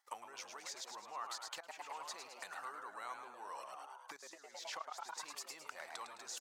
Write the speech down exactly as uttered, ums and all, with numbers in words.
Owner's racist remarks captured on tape and heard around the world. The series charts the tape's impact on a dis-